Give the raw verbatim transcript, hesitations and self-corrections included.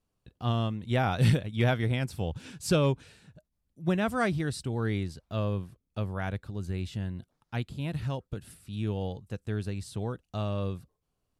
Um, yeah, you have your hands full. So whenever I hear stories of of radicalization, I can't help but feel that there's a sort of